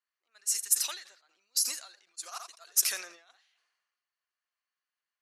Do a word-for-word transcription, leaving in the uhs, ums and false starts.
Ich meine, das ist das Tolle daran. Ich muss nicht alle, ich muss überhaupt nicht alles können, ja.